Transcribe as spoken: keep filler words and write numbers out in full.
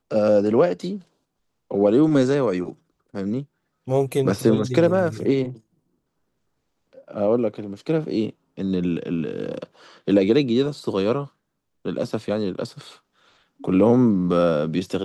آه دلوقتي هو ليه مزايا وعيوب، فاهمني؟ ممكن بس تقول المشكله بقى في لي. ايه؟ اقول لك المشكله في ايه، ان ال ال الاجيال الجديده الصغيره، للاسف يعني للاسف كلهم ب- بيستخدموا